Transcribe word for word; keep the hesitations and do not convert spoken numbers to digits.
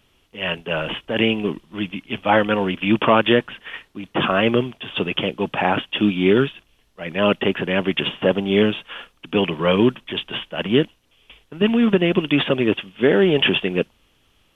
and uh, studying re- environmental review projects. We time them just so they can't go past two years. Right now it takes an average of seven years to build a road just to study it. And then we've been able to do something that's very interesting that